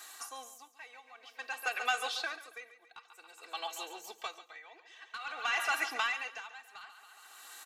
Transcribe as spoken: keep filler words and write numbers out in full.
So super jung und ich finde das dann immer so schön zu sehen. Gut, achtzehn ist immer noch so super, super jung. Aber du weißt, was ich meine. Damals war es